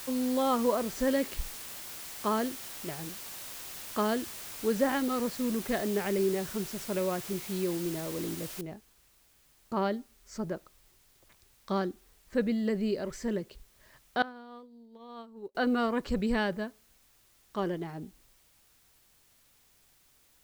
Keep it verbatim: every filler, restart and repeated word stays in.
الله أرسلك؟ قال نعم. قال وزعم رسولك أن علينا خمس صلوات في يومنا وليلتنا؟ قال صدق. قال فبالذي أرسلك الله أمرك بهذا؟ قال نعم.